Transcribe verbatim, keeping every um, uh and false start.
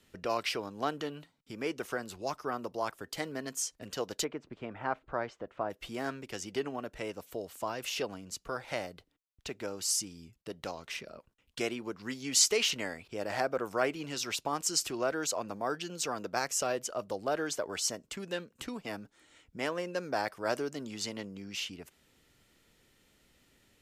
A dog show in London. He made the friends walk around the block for ten minutes until the tickets became half-priced at five p.m. because he didn't want to pay the full five shillings per head to go see the dog show. Getty would reuse stationery. He had a habit of writing his responses to letters on the margins or on the backsides of the letters that were sent to them to him, mailing them back rather than using a new sheet of